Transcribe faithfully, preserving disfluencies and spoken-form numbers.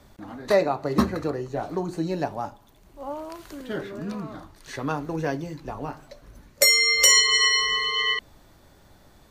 这个北京市就这一件，录一次音两万。哦，这是什么东西啊？什么录下音两万？